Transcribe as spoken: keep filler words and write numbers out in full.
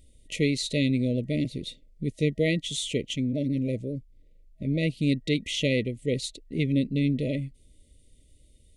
trees standing all about it, with their branches stretching long and level, and making a deep shade of rest even at noonday.